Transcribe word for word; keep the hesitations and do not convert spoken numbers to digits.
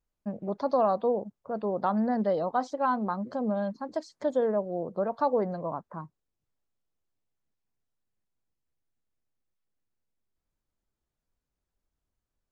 음, 못하더라도 그래도 남는 내 여가 시간만큼은 산책시켜주려고 노력하고 있는 것 같아.